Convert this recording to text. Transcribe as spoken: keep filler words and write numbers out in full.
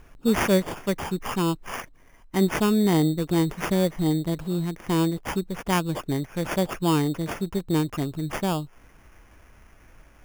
He searched for cheap shops, and some men began to say of him that he had found a cheap establishment for such wines as he did not drink himself.